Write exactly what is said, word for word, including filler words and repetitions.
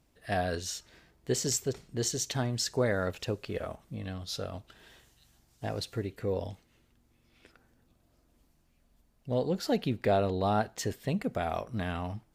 as this is the this is Times Square of Tokyo, you know, so that was pretty cool. Well, it looks like you've got a lot to think about now.